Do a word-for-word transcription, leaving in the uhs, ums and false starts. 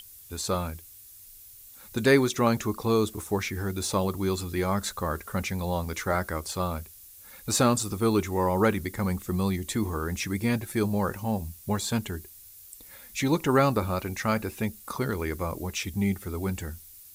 Decide. The day was drawing to a close before she heard the solid wheels of the ox cart crunching along the track outside. The sounds of the village were already becoming familiar to her, and she began to feel more at home, more centered. She looked around the hut and tried to think clearly about what she'd need for the winter.